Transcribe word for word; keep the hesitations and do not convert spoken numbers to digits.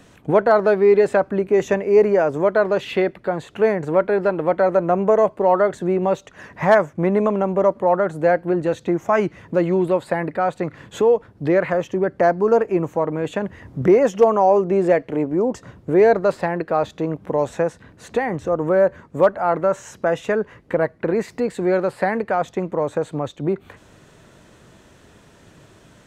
What are the various application areas? What are the shape constraints? What are the what are the number of products we must have, minimum number of products that will justify the use of sand casting? So there has to be a tabular information based on all these attributes where the sand casting process stands, or where what are the special characteristics where the sand casting process must be